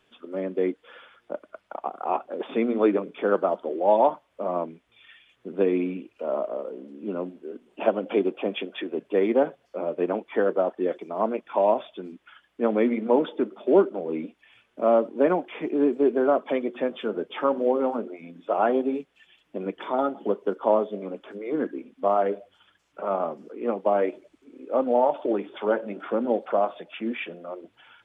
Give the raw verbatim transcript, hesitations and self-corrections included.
The mandate uh, seemingly don't care about the law. Um, they, uh, you know, haven't paid attention to the data. Uh, they don't care about the economic cost, and you know, maybe most importantly, uh, they don't. They're not paying attention to the turmoil and the anxiety and the conflict they're causing in a community by, um, you know, by unlawfully threatening criminal prosecution on